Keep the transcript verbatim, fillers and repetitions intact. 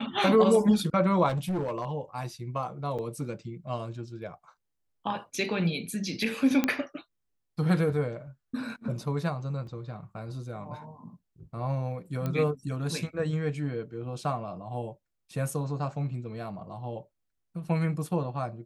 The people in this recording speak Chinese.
他就莫名其妙就会婉拒我，然后哎行吧，那我自个听啊、呃，就是这样。哦，结果你自己就入坑了。对对对，很抽象，真的很抽象，反正是这样的。哦，然后有的有的新的音乐剧，比如说上了，然后先搜搜它风评怎么样嘛，然后风评不错的话，你就